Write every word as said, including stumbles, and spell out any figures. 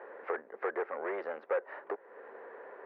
for for different reasons. But the